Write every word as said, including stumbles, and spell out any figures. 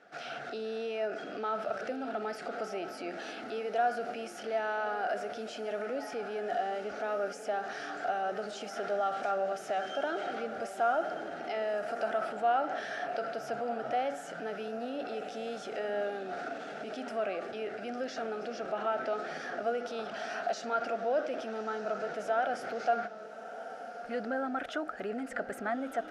І мав активну громадську позицію. І відразу після закінчення революції він відправився, долучився до лав правого сектора. Він писав, фотографував, тобто це був митець на війні, який, який творив. І він лишив нам дуже багато, великий шмат роботи, який ми маємо робити зараз тут. Людмила Марчук – рівненська письменниця